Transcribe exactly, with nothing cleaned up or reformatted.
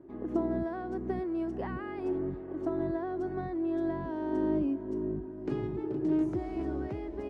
You fall in love with the new guy, you fall in love with my new life. Say it with me.